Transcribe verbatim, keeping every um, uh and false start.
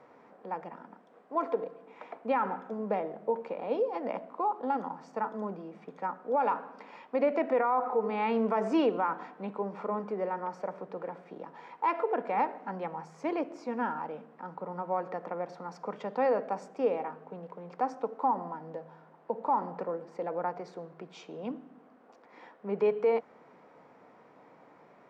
la grana. Molto bene, diamo un bel ok ed ecco la nostra modifica. Voilà! Vedete però come è invasiva nei confronti della nostra fotografia. Ecco perché andiamo a selezionare ancora una volta attraverso una scorciatoia da tastiera, quindi con il tasto Command o Control se lavorate su un P C. Vedete